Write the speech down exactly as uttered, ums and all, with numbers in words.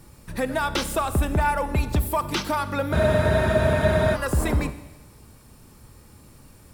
And I've been saucing, I don't need your fucking compliment. Wanna see me